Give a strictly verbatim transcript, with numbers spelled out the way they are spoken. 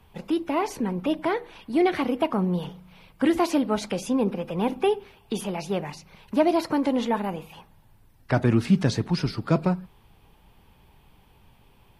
Tortitas, manteca y una jarrita con miel. Cruzas el bosque sin entretenerte y se las llevas. Ya verás cuánto nos lo agradece. Caperucita se puso su capa